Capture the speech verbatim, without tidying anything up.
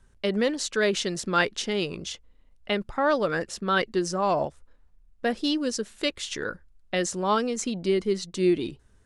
Administrations might change, and parliaments might dissolve, but he was a fixture as long as he did his duty.